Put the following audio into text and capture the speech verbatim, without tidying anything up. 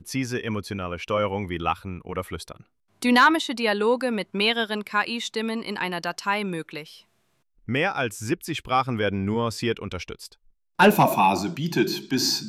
Präzise emotionale Steuerung wie Lachen oder Flüstern. Dynamische Dialoge mit mehreren K I-Stimmen in einer Datei möglich. Mehr als siebzig Sprachen werden nuanciert unterstützt. Alpha-Phase bietet bis